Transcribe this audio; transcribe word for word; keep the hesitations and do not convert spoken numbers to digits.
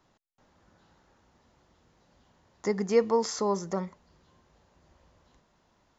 ты где был создан